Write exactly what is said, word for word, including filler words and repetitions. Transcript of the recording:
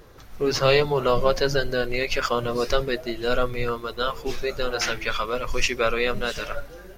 روزهای ملاقات زندانیها که خانواده‌ام به دیدارم میآمدند خوب میدانستم که خبر خوشی برایم ندارند.